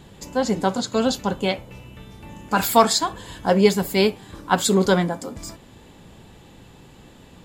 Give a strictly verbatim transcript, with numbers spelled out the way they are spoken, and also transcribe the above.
entre altres coses perquè per força havies de fer absolutament de tot.